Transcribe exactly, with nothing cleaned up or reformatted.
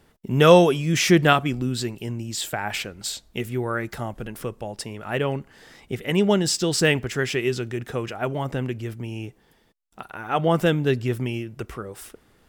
No, you should not be losing in these fashions if you are a competent football team. I don't, if anyone is still saying Patricia is a good coach, I want them to give me, I want them to give me the proof.